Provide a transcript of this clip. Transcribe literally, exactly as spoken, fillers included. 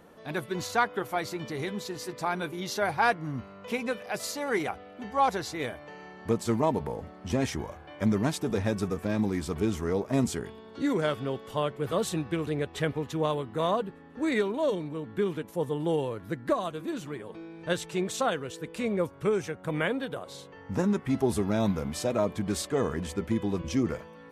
and have been sacrificing to him since the time of Esarhaddon, king of Assyria, who brought us here. But Zerubbabel, Jeshua, and the rest of the heads of the families of Israel answered, You have no part with us in building a temple to our God. We alone will build it for the Lord, the God of Israel, as King Cyrus, the king of Persia, commanded us. Then the peoples around them set out to discourage the people of Judah.